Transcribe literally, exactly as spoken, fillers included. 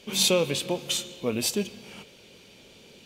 Service books were listed.